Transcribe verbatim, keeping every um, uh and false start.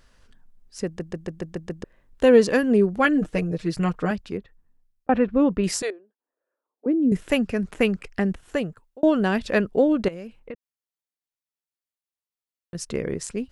said the d-d-d-d-d. There is only one thing that is not right yet, but it will be soon. When you think and think and think all night and all day, it mysteriously.